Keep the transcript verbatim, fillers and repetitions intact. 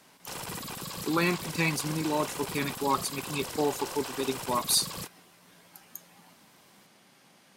The land contains many large volcanic rocks, making it poor for cultivating crops.